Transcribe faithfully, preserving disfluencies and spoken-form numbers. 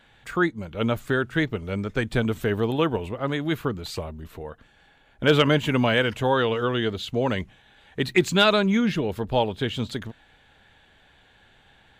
treatment, enough fair treatment, and that they tend to favor the liberals. I mean, we've heard this song before. And as I mentioned in my editorial earlier this morning, it's it's not unusual for politicians to